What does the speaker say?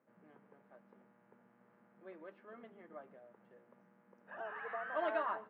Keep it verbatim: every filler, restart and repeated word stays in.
No, no cutscene. Wait, which room in here do I go to? Um, oh my god!